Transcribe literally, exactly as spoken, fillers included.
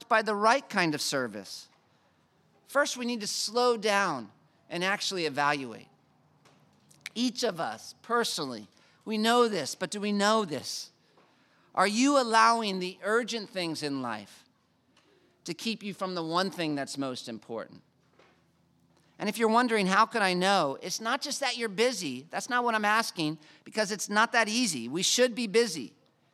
by the right kind of service. First, we need to slow down and actually evaluate. Each of us, personally, we know this, but do we know this? Are you allowing the urgent things in life to keep you from the one thing that's most important? And if you're wondering, how can I know? It's not just that you're busy. That's not what I'm asking, because it's not that easy. We should be busy.